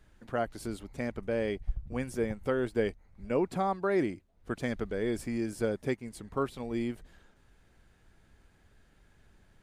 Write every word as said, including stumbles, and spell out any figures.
Practices with Tampa Bay Wednesday and Thursday. No Tom Brady for Tampa Bay as he is uh, taking some personal leave